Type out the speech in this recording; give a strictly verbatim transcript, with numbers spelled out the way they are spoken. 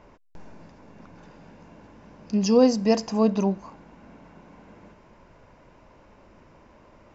джой сбер твой друг